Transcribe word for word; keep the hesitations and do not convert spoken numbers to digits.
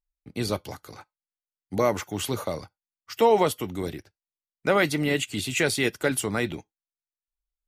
и заплакала. Бабушка услыхала. «Что у вас тут?» — говорит. «Давайте мне очки, сейчас я это кольцо найду».